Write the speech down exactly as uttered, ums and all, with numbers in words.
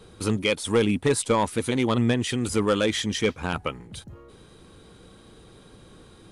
and gets really pissed off if anyone mentions the relationship happened.